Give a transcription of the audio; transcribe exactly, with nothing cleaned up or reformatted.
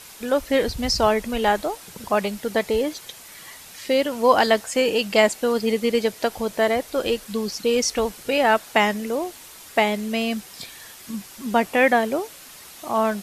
लो, फिर उसमें सॉल्ट मिला दो अकॉर्डिंग टू द टेस्ट। फिर वो अलग से एक गैस पे वो धीरे धीरे जब तक होता रहे तो एक दूसरे स्टोव पे आप पैन लो, पैन में बटर डालो और